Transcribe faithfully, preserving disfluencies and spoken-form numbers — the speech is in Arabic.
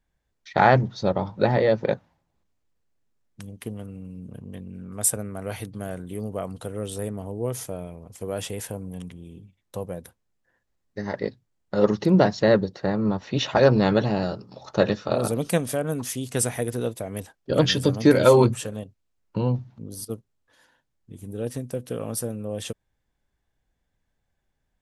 مش عارف بصراحة، ده حقيقة فعلا. يمكن من من مثلا ما الواحد ما اليوم بقى مكرر زي ما هو ف... فبقى شايفها من الطابع ده. ده حقيقة. الروتين بقى ثابت، فاهم؟ مفيش حاجة بنعملها اه مختلفة. زمان كان فعلا في كذا حاجة تقدر تعملها، في يعني أنشطة زمان كتير كان في قوي. اوبشنات. مم. بالظبط. لكن دلوقتي انت بتبقى مثلا اللي هو